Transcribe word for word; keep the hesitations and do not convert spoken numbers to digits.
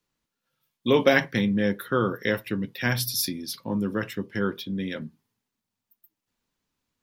Low back pain may occur after metastases on the retroperitoneum.